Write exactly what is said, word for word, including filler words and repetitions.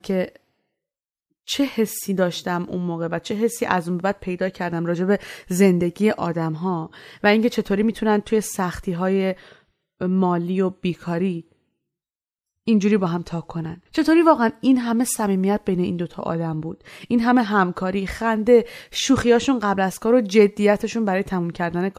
که چه حسی داشتم اون موقع و چه حسی از اون بعد پیدا کردم راجع به زندگی آدم ها و اینکه چطوری میتونن توی سختی های مالی و بیکاری اینجوری با هم تا کنن. چطوری واقعا این همه صمیمیت بین این دوتا آدم بود، این همه همکاری، خنده، شوخیاشون قبل از کار و جدیتشون برای تموم کردن